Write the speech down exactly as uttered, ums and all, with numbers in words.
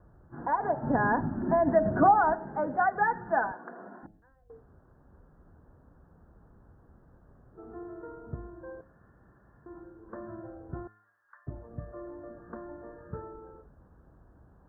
editor, and of course, a director.